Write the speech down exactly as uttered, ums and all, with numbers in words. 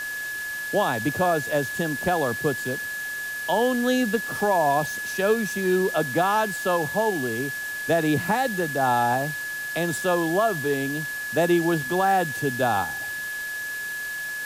Why? Because, as Tim Keller puts it, only the cross shows you a God so holy that he had to die, and so loving that he was glad to die.